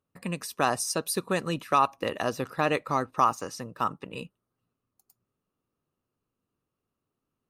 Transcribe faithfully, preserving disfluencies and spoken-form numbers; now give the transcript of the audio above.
American Express subsequently dropped it as a credit card processing company.